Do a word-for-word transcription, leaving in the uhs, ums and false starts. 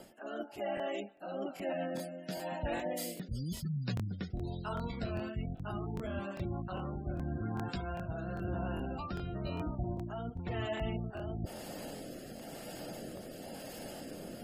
okay, okay. Alright, alright, alright. Okay, okay.